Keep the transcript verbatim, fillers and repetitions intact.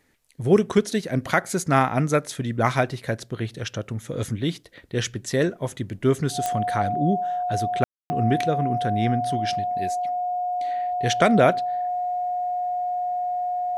wurde kürzlich ein praxisnaher Ansatz für die Nachhaltigkeitsberichterstattung veröffentlicht, der speziell auf die Bedürfnisse von K M U, also kleinen und mittleren Unternehmen, zugeschnitten ist. Der Standard